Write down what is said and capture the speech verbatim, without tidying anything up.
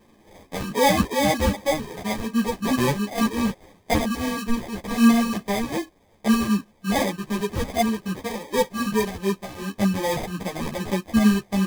And then, yeah, they said that we can just remember it and, and, and, and, and, and imagine the failure. And we know because it's just how do you compare it? If you did everything in relation to them, and say, can you think